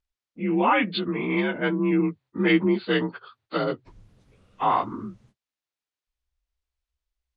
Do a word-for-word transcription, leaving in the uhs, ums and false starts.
you lied to me and you made me think that, um,